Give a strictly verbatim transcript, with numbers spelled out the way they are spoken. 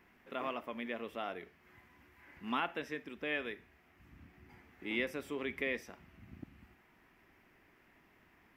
trajo a la familia Rosario. Mátense entre ustedes y esa es su riqueza.